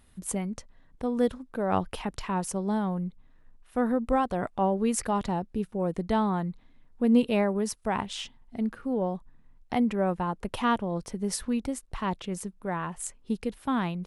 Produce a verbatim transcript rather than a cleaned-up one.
Absent, the little girl kept house alone, for her brother always got up before the dawn, when the air was fresh and cool, and drove out the cattle to the sweetest patches of grass he could find